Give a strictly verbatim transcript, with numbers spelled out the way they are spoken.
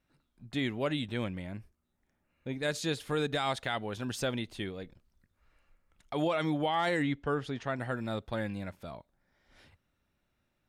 dude, what are you doing, man? Like, that's just for the Dallas Cowboys, number seventy-two. Like, what? I mean, why are you purposely trying to hurt another player in the N F L?